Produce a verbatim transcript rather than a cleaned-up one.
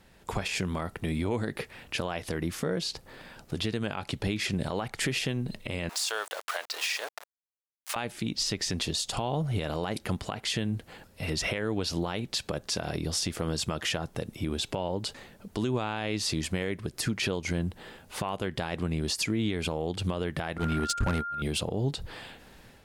Question mark New York, July thirty-first. Legitimate occupation, electrician, and served apprenticeship. Five feet, six inches tall. He had a light complexion. His hair was light, but uh, you'll see from his mugshot that he was bald. Blue eyes. He was married with two children. Father died when he was three years old. Mother died when he was twenty-one years old.